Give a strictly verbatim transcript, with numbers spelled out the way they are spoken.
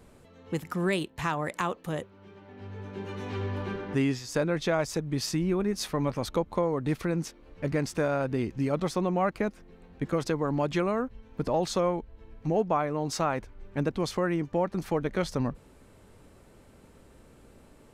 with great power output. These energized Z B C units from Atlas Copco were different against uh, the, the others on the market because they were modular, but also mobile on site, and that was very important for the customer.